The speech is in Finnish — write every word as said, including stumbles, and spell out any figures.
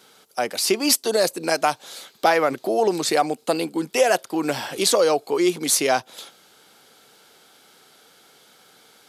aika sivistyneesti näitä päivän kuulumisia, mutta niin kuin tiedät, kun iso joukko ihmisiä